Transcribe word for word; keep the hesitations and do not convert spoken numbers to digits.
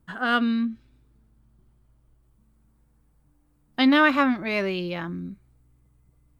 Um, I know I haven't really, um